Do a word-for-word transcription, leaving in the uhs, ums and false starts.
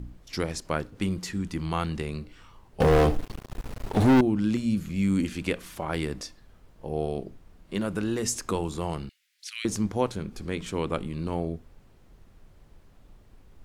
stressed by being too demanding, or who will leave you if you get fired, or, you know, the list goes on. So it's important to make sure that you know